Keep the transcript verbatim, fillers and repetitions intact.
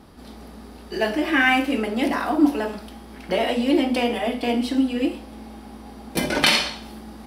Lần thứ hai thì mình nhớ đảo một lần, để ở dưới lên trên, ở trên xuống dưới.